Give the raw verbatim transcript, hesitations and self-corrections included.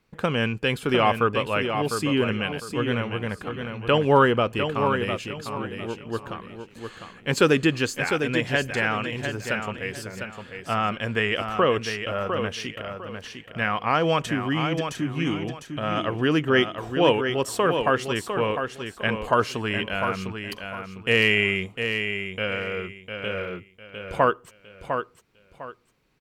come in. Thanks for the come offer, in, but like offer, we'll see you in a minute. We're gonna we're gonna come in. Don't worry about the accommodations. We're, we're coming. We're coming. And so they did just that. And so they and they head down into the Central Basin, um, and they approach uh, the Mexica. Now I want to read to you uh, a really great quote. Well, it's sort of partially a quote and partially um, a a part part part.